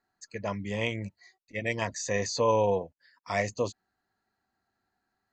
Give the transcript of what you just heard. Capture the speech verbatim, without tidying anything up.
que también tienen acceso a estos